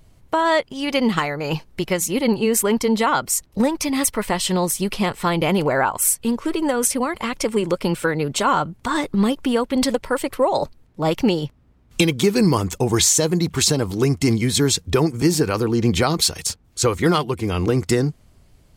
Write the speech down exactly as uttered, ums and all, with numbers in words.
But you didn't hire me because you didn't use LinkedIn Jobs. LinkedIn has professionals you can't find anywhere else, including those who aren't actively looking for a new job, but might be open to the perfect role, like me. In a given month, over seventy percent of LinkedIn users don't visit other leading job sites. So if you're not looking on LinkedIn,